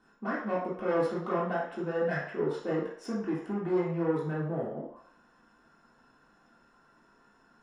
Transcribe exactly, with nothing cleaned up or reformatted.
Might not the pearls have gone back to their natural state simply through being yours no more?